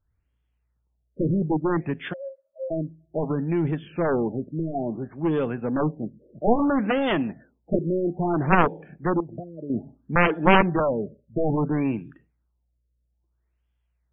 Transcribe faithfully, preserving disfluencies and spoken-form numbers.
So he began to transform or renew his soul, his mind, his will, his emotions. Only then could mankind hope that his body might one day be redeemed.